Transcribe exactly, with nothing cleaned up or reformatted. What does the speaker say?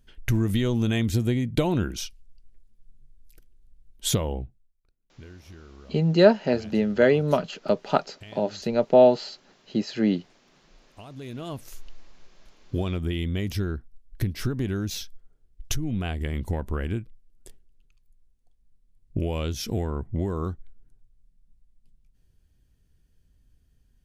to reveal the names of the donors. So, there's your... Uh, India has been very much a part of Singapore's history. Oddly enough, one of the major contributors to MAGA Incorporated was or were